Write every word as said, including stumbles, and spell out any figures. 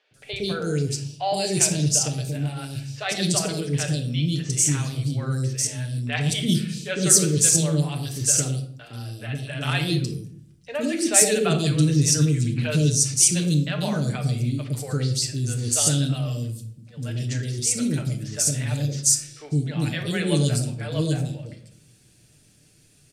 papers, all this kind of stuff. And uh, so I just thought it was kind of neat to see how he works and that he has sort of a similar office setup uh, that, that I do. And I was excited about doing this interview because Stephen M R. Covey, of course, is the son of you know, legendary Stephen Covey, The Seven Habits, who, you know, everybody loves that book. I love that book.